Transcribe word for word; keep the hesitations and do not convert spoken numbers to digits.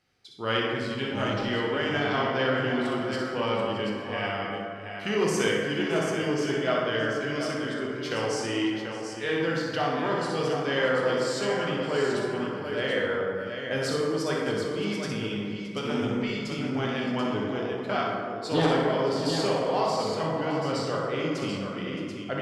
right? Because you didn't have Gio Reyna out there. He was with his club. You didn't have Pulisic. You didn't have Pulisic out there. Pulisic was with Chelsea. And there's John Brooks wasn't there. Like, so many players weren't there. And so it was like this B team, but then the B team went and won the Gold Cup. So I was like, oh, this is so awesome. How good must our A team be? I mean,